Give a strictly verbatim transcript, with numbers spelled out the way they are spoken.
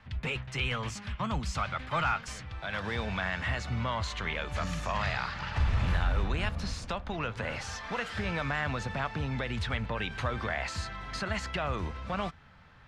Big deals on all cyber products. And a real man has mastery over fire. No, we have to stop all of this. What if being a man was about being ready to embody progress? So let's go. One or